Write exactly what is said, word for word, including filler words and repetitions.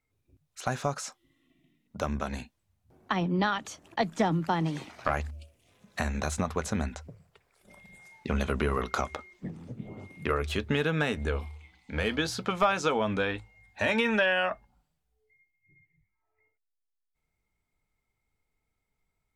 Sly Fox? Dumb bunny. I am not a dumb bunny. Right. And that's not what's meant. You'll never be a real cop. You're a cute meter maid, though. Maybe a supervisor one day. Hang in there!